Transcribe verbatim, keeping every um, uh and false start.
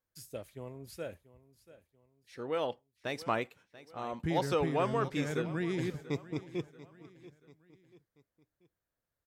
stuff you want him to say. You want him to say. Sure will. Thanks, Mike. Thanks, Mike. Um, Peter, also, Peter, one more piece of read.